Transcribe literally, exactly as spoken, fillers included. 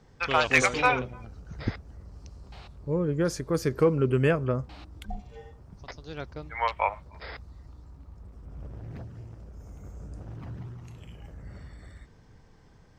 Enfin, c'est comme ça. Oh les gars, c'est quoi cette com de merde là? Vous entendez la com? C'est moi, pardon.